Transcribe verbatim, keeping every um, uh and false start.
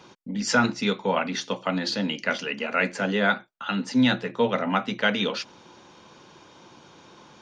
Bizantzioko Aristofanesen ikasle jarraitzailea, antzinateko gramatikari ospetsua.